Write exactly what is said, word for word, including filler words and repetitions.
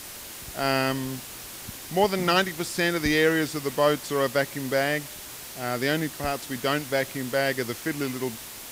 Um, more than ninety percent of the areas of the boats are vacuum bagged. Uh, the only parts we don't vacuum bag are the fiddly little